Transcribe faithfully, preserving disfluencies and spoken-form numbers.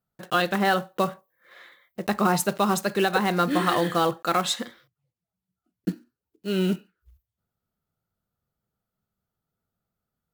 aika helppo. Että kahdesta pahasta kyllä vähemmän paha on kalkkaros. Mm.